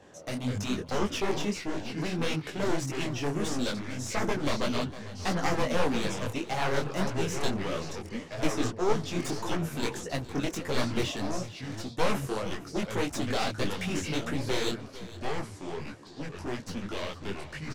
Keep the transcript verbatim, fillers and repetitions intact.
And indeed, all churches remain closed in Jerusalem, southern Lebanon, and other areas of the Arab and Eastern world. This is all due to conflicts and political ambitions. Therefore, we pray to God that peace may prevail. Therefore, we pray to God that peace